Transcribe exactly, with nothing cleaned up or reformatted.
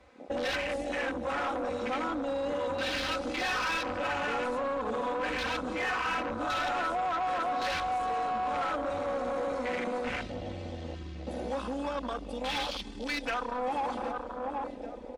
وهو مطروح وده الروح